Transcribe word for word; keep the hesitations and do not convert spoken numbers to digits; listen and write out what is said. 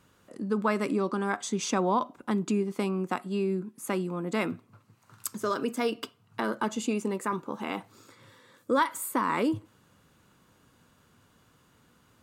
the way that you're going to actually show up and do the thing that you say you want to do. So let me take, I'll, I'll just use an example here. Let's say